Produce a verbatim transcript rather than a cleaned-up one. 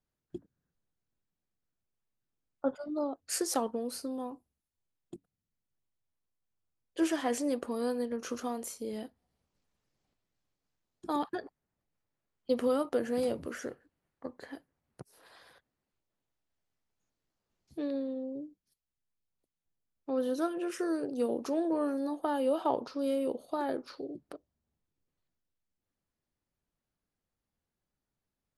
啊，真的是小公司吗？就是还是你朋友的那种初创企业？哦，那你朋友本身也不是。OK。嗯，我觉得就是有中国人的话，有好处也有坏处吧。